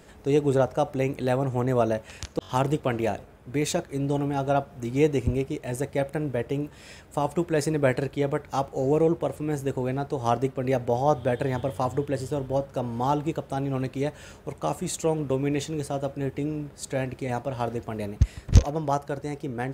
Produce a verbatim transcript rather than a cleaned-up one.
तो ये गुजरात का प्लेइंग इलेवन होने वाला है। तो हार्दिक पांड्या, बेशक इन दोनों में अगर आप ये देखेंगे कि as a captain batting Faf to Plessis ने बेटर किया, बट आप ओवरऑल परफॉर्मेंस देखोगे ना तो हार्दिक पांड्या बहुत बेटर यहाँ पर फाफ टू प्लेसी से, और बहुत कमाल की कप्तानी इन्होंने किया है और काफ़ी स्ट्रॉन्ग डोमिनेशन के साथ अपनी टीम स्टैंड किया यहाँ पर हार्दिक पांड्या ने। तो अब हम बात करते हैं कि मैन